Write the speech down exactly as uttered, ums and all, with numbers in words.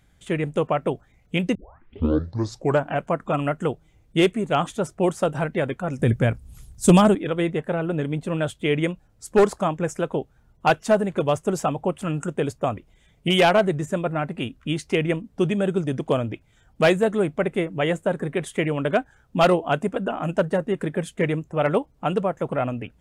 స్టేడియంతో పాటు ఇంటి కూడా ఏర్పాటు కానున్నట్లు ఏపీ రాష్ట్ర స్పోర్ట్స్ అథారిటీ అధికారులు తెలిపారు. సుమారు ఇరవై ఐదు ఎకరాల్లో నిర్మించనున్న స్టేడియం, స్పోర్ట్స్ కాంప్లెక్స్లకు అత్యాధునిక వసతులు సమకూర్చనున్నట్లు తెలుస్తోంది. ఈ ఏడాది డిసెంబర్ నాటికి ఈ స్టేడియం తుది మెరుగులు దిద్దుకోనుంది. వైజాగ్లో ఇప్పటికే వైఎస్ఆర్ క్రికెట్ స్టేడియం ఉండగా మరో అతిపెద్ద అంతర్జాతీయ క్రికెట్ స్టేడియం త్వరలో అందుబాటులోకి రానుంది.